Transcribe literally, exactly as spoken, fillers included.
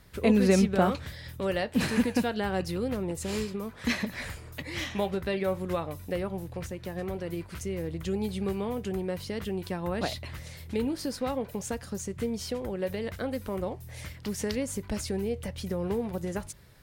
Elle nous aime bain. Pas. Voilà, plutôt que de faire de la radio. Non, mais sérieusement. Bon, on peut pas lui en vouloir. Hein. D'ailleurs, on vous conseille carrément d'aller écouter euh, les Johnny du moment, Johnny Mafia, Johnny Carouache. Ouais. Mais nous, ce soir, on consacre cette émission au label indépendant. Vous savez, ces passionnés tapis dans l'ombre des artistes